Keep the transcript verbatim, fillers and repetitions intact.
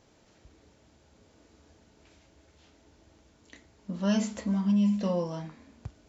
вест магнитола